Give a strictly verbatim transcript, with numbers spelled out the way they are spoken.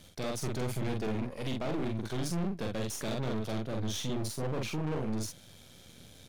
Dazu dürfen wir den Eddie Baldwin begrüßen. Der Berchtesgadener betreibt eine Ski- und Snowboard-Schule und ist